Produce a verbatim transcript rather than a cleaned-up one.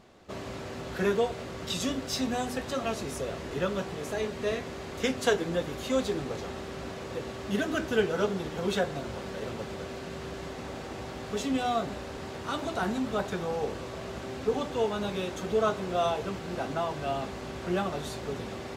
그래도 기준치는 설정을 할 수 있어요. 이런 것들이 쌓일 때 대처 능력이 키워지는 거죠. 이런 것들을 여러분들이 배우셔야 된다는 겁니다. 이런 것들을 보시면 아무것도 아닌 것 같아도 이것도 만약에 조도라든가 이런 부분이 안 나오면 불량을 맞을 수 있거든요.